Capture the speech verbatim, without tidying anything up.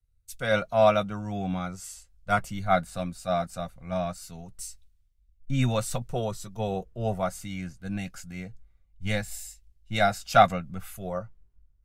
spell all of the rumors that he had some sorts of lawsuit. He was supposed to go overseas the next day. Yes, he has traveled before.